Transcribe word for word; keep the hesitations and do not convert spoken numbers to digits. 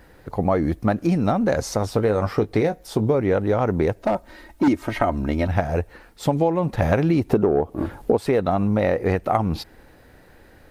komma ut. Men innan dess, alltså redan sjuttioett, så började jag arbeta i församlingen här som volontär lite då. Mm. Och sedan med ett A M S.